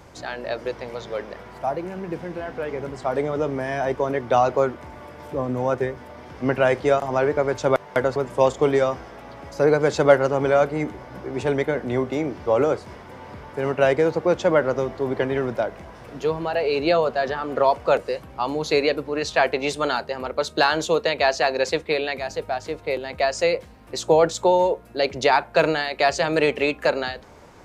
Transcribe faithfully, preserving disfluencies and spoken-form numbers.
and everything was good then. Starting में हमने different try try किया था. Starting में मतलब मैं आइकॉनिक डार्क और नोवा थे, हमने ट्राई किया, हमारा भी काफ़ी अच्छा बैठा. उसके बाद फ्रॉस्ट को लिया, सभी काफ़ी अच्छा बैठ रहा था. हमें लगा कि we shall make a new team bowlers. फिर हमने ट्राई किया तो सब कुछ अच्छा बैठ रहा था, तो वी कंटिन्यूड विद दैट. जो हमारा एरिया होता है जहाँ हम ड्रॉप करते हैं, हम उस एरिया पे पूरी स्ट्रैटेजीज बनाते हैं. हमारे पास प्लान्स होते हैं कैसे एग्रेसिव खेलना है, कैसे पैसिव खेलना है, कैसे स्क्वाड्स को लाइक जैक करना है, कैसे हमें रिट्रीट करना है.